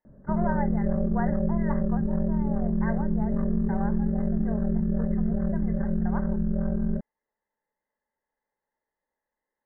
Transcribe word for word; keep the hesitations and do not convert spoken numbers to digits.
Hola Mariano, igual en las cosas que hago diario en mi trabajo diario yo escucho música mientras trabajo.